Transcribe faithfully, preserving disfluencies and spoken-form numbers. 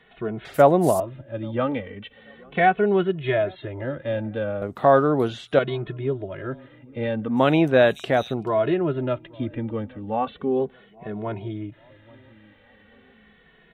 Catherine fell in love at a young age. Catherine was a jazz singer, and uh, Carter was studying to be a lawyer. And the money that Catherine brought in was enough to keep him going through law school. And when he